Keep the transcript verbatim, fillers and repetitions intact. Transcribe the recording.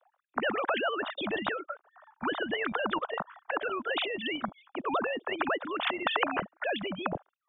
Добавляемость кибердерг. Мы создаем продукты, которые упрощают жизнь и помогают принимать лучшие решения каждый день.